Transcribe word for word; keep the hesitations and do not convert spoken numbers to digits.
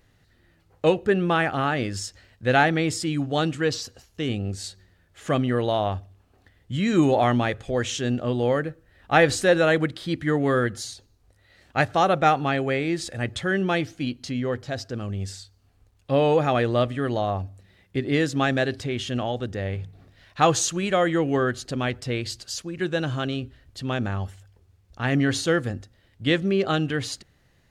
Open my eyes that I may see wondrous things from your law. You are my portion, O Lord. I have said that I would keep your words. I thought about my ways, and I turned my feet to your testimonies. Oh, how I love your law. It is my meditation all the day. How sweet are your words to my taste, sweeter than honey to my mouth. I am your servant. Give me understanding.